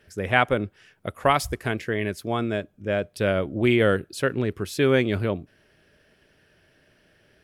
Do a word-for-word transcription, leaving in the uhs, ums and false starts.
They happen across the country, and it's one that, that uh, we are certainly pursuing. You'll hear